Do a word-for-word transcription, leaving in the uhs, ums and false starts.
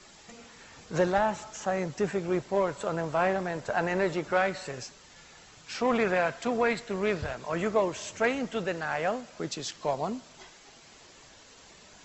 The last scientific reports on environment and energy crisis, truly there are two ways to read them. Or you go straight into denial, which is common,